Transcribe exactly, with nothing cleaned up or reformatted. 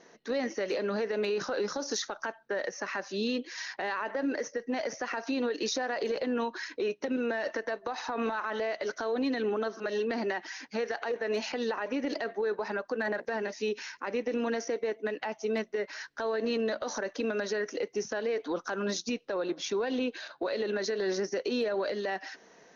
توانسة، لأنه هذا ما يخصش فقط الصحفيين، عدم استثناء الصحفيين والإشارة إلى أنه يتم تتبعهم على القوانين المنظمة للمهنة، هذا أيضا يحل عديد الأبواب. وإحنا كنا نبهنا في عديد المناسبات من اعتماد قوانين أخرى كما مجال الاتصالات والقانون الجديد تو اللي باش يولي، وإلا المجال الجزائية، وإلا